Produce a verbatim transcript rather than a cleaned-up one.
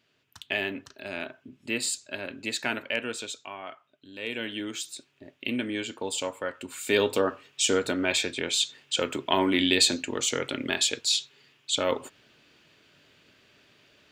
And uh, this uh, this kind of addresses are later used in the musical software to filter certain messages, so to only listen to a certain message. So